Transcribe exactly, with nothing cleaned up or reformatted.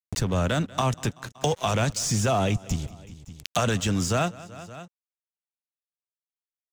itibaren artık o araç size ait değil. Aracınıza